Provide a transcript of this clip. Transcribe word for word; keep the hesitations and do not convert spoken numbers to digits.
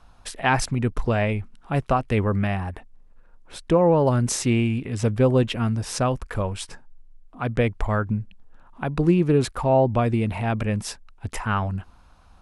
asked me to play, I thought they were mad. Stowell-on-Sea is a village on the south coast. I beg pardon. I believe it is called by the inhabitants a town.